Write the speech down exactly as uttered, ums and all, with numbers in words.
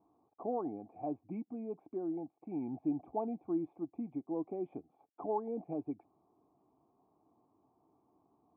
Corient has deeply experienced teams in twenty-three strategic locations. Corient has ex-